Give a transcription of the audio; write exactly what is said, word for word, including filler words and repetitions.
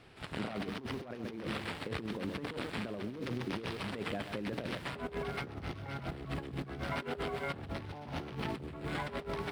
Radio Rusia cuarenta y dos es un consejo de la Unió de Botiguers de Castelldefels.